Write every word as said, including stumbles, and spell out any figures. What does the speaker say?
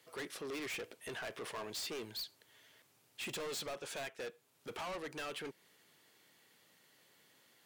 grateful leadership in high-performance teams. She told us about the fact that the power of acknowledgement